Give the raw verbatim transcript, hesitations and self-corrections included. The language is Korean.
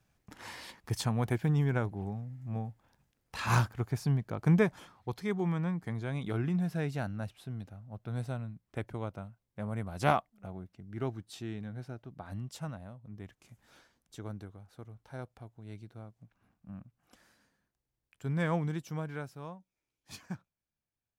그쵸, 뭐 대표님이라고 뭐 다 그렇겠습니까? 근데 어떻게 보면은 굉장히 열린 회사이지 않나 싶습니다. 어떤 회사는 대표가 다 내 말이 맞아! 라고 이렇게 밀어붙이는 회사도 많잖아요. 근데 이렇게 직원들과 서로 타협하고 얘기도 하고 음. 좋네요. 오늘이 주말이라서